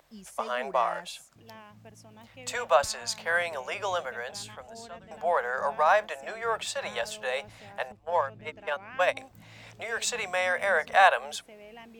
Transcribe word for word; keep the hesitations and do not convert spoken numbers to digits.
behind bars. Two buses carrying illegal immigrants from the southern border arrived in New York City yesterday, and more may be on the way. New York City Mayor Eric Adams